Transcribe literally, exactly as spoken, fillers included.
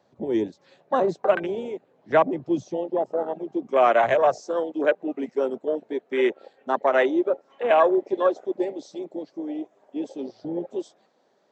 com eles. Mas, para mim, já me posiciono de uma forma muito clara. A relação do republicano com o P P na Paraíba é algo que nós podemos, sim, construir isso juntos